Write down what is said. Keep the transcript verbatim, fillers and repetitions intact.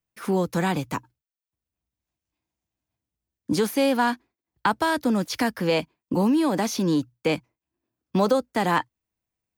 フを取られた。女性はアパートの近くへゴミを出しに行って、戻ったら